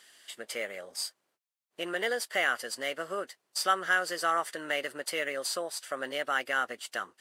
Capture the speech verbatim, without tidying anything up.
Materials. In Manila's Payatas neighborhood, slum houses are often made of material sourced from a nearby garbage dump.